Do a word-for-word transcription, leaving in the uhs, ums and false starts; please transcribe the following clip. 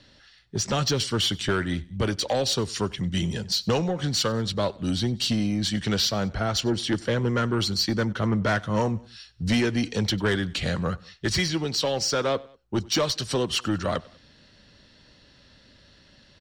It's not just for security, but it's also for convenience. No more concerns about losing keys. You can assign passwords to your family members and see them coming back home via the integrated camera. It's easy to install and set up with just a Phillips screwdriver.